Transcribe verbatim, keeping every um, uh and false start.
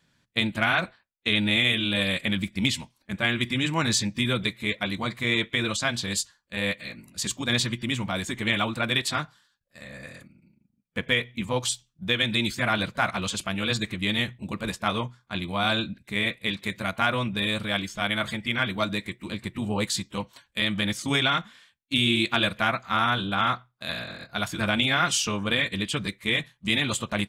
entrar en el, eh, en el victimismo. Entrar en el victimismo en el sentido de que, al igual que Pedro Sánchez eh, eh, se escuda en ese victimismo para decir que viene la ultraderecha, eh, P P y Vox deben de iniciar a alertar a los españoles de que viene un golpe de Estado, al igual que el que trataron de realizar en Argentina, al igual de que tu, el que tuvo éxito en Venezuela, y alertar a la, eh, a la ciudadanía sobre el hecho de que vienen los totalitarios.